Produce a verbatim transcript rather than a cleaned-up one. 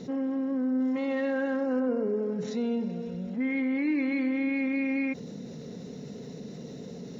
من سجيل